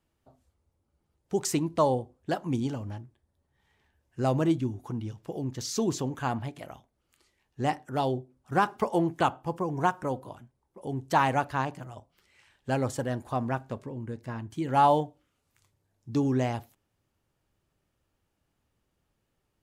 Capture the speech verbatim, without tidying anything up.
พวกสิงโตและหมีเหล่านั้นเราไม่ได้อยู่คนเดียวพระองค์จะสู้สงครามให้แก่เราและเรารักพระองค์กลับเพราะพระองค์รักเราก่อนพระองค์จ่ายราคาให้กับเราแล้วเราแสดงความรักต่อพระองค์โดยการที่เราดูแล